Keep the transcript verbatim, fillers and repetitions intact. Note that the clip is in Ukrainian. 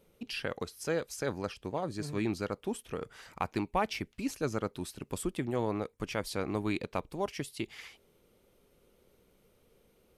Ніцше ось це все влаштував зі своїм Заратустрою, а тим паче після Заратустри, по суті, в нього почався новий етап творчості.